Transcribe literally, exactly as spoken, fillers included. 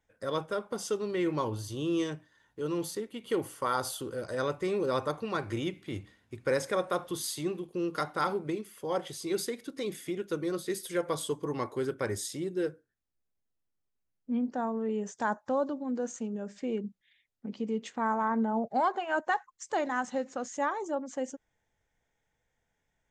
Ela tá passando meio malzinha. Eu não sei o que que eu faço. Eh, Ela tem, ela tá com uma gripe e parece que ela tá tossindo com um catarro bem forte, assim. Eu sei que tu tem filho também, não sei se tu já passou por uma coisa parecida. Então, Luiz, tá todo mundo assim, meu filho. Não queria te falar, não. Ontem eu até postei nas redes sociais, eu não sei se